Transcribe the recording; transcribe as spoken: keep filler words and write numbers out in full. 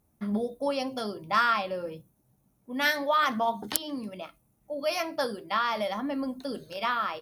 บุ๊กกูยังตื่นได้เลยกูนั่งวาดบล็อกกิ้งอยู่เนี่ยกูก็ยังตื่นได้เลยแล้วทำไมมึงตื่นไม่ได้